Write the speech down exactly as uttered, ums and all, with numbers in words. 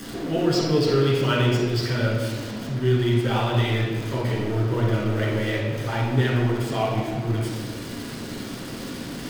What were some of those early findings that just kind of really validated, okay, we're going down the right way, and I never would have thought we would have